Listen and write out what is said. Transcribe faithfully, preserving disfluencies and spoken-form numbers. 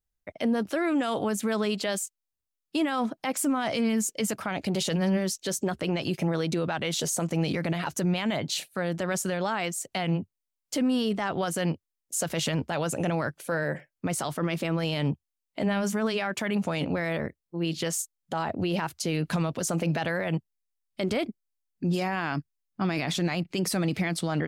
And the through note was really just, you know, eczema is is a chronic condition, and there's just nothing that you can really do about it. It's just something that you're going to have to manage for the rest of their lives. And to me, that wasn't sufficient. That wasn't going to work for myself or my family. And and that was really our turning point, where we just thought we have to come up with something better, and and did. Yeah. Oh my gosh. And I think so many parents will under,